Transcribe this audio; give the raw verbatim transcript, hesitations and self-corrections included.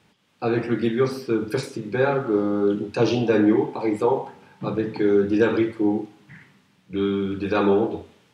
avec le Gewürztraminer, euh, une tagine d'agneau par exemple, avec euh, des abricots, de, des amandes.